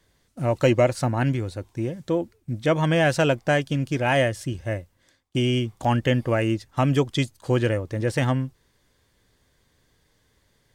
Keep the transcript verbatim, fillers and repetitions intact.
और कई बार समान भी हो सकती है। तो जब हमें ऐसा लगता है कि इनकी राय ऐसी है कि कंटेंट वाइज हम जो चीज़ खोज रहे होते हैं, जैसे हम